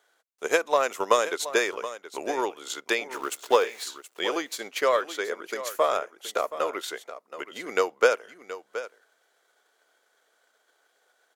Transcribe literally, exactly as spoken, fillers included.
The headlines remind us daily the world is a dangerous place. The elites in charge say everything's fine. Stop noticing. But you know better.